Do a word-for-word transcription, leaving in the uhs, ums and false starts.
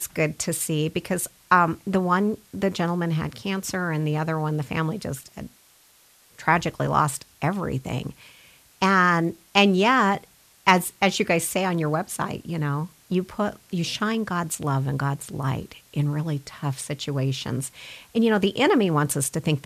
good to see because um, the one, the gentleman had cancer and the other one, the family just had tragically lost everything. And and yet, as as you guys say on your website, you know, you put you shine God's love and God's light in really tough situations. And, you know, the enemy wants us to think